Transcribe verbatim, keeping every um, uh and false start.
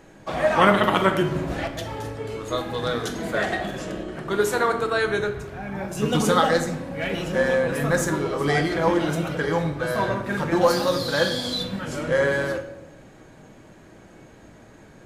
وانا بحب حضرتك جدا. كل سنه وانت طيب كل سنه وانت طيب يا دكتور. دكتور سامع غازي من الناس القليلين قوي اللي ممكن تلاقيهم حبوه اي طالب في العلم.